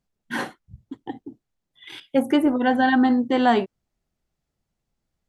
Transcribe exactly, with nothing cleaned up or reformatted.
Es que si fuera solamente la